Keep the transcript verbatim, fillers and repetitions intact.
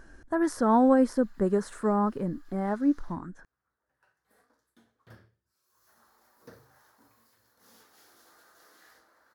There is always the biggest frog in every pond.